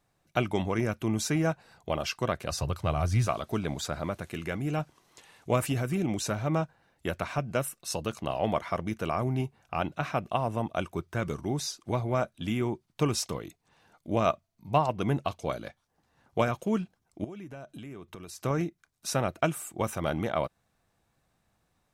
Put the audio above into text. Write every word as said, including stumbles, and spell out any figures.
الجمهورية التونسية، ونشكرك يا صديقنا العزيز على كل مساهمتك الجميلة. وفي هذه المساهمة يتحدث صديقنا عمر حربيط العوني عن أحد أعظم الكتاب الروس وهو ليو تولستوي وبعض من أقواله، ويقول: ولد ليو تولستوي سنة ألف وثمانمائة